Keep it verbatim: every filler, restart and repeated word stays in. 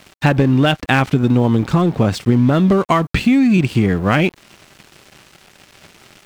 had been left after the Norman conquest. Remember our period here, right?